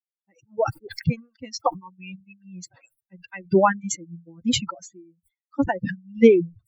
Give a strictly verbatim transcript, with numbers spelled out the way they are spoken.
Like, what can can stop mummy me is like I, I don't want this anymore. Then she got say cause like 很累